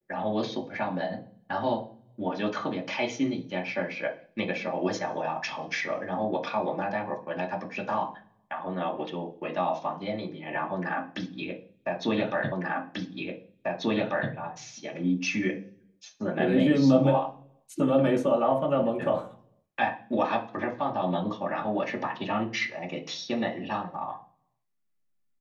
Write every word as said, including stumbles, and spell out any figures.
然后我锁不上门，然后我就特别开心的一件事儿是，那个时候我想我要诚实，然后我怕我妈待会儿回来她不知道，然后呢我就回到房间里面，然后拿笔在作业本儿拿笔在作业本儿上写了一句“四门没写了一句门没锁”。四门没锁，然后放在门口。哎，我还不是放到门口，然后我是把这张纸哎给贴门上了。